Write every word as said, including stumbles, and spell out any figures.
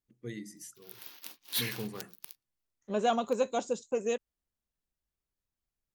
do país. Isso não, não convém. Mas é uma coisa que gostas de fazer?